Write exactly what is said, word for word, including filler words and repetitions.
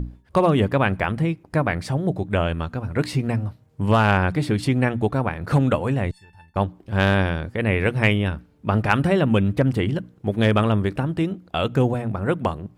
Có bao giờ các bạn cảm thấy các bạn sống một cuộc đời mà các bạn rất siêng năng không? Và cái sự siêng năng của các bạn không đổi lại sự thành công. À, cái này rất hay nha. Bạn cảm thấy là mình chăm chỉ lắm. Một ngày bạn làm việc tám tiếng, ở cơ quan bạn rất bận,